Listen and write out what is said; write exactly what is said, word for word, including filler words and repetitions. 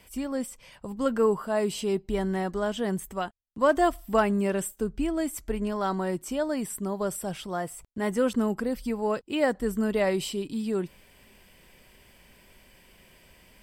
погрузилась в благоухающее пенное блаженство. Вода в ванне расступилась, приняла мое тело и снова сошлась, надежно укрыв его и от изнуряющей июль.